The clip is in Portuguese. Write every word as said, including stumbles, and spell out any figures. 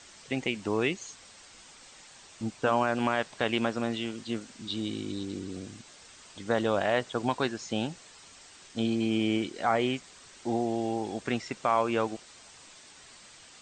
trinta e dois. Então é numa época ali mais ou menos de, de, de, de Velho Oeste, alguma coisa assim. E aí o, o principal e algo